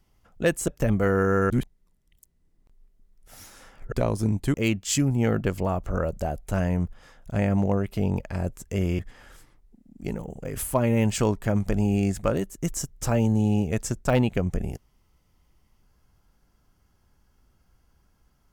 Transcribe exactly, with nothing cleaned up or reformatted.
Let's September two thousand two, a junior developer at that time. I am working at a, you know, a financial company, but it's it's a tiny it's a tiny company.